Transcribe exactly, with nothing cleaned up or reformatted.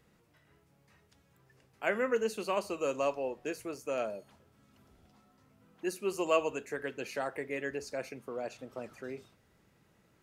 I remember this was also the level, this was the, this was the level that triggered the Sharkagator discussion for Ratchet and Clank three.